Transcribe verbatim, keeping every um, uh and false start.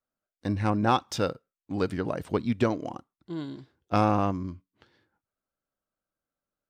and how not to live your life, what you don't want. Mm. Um,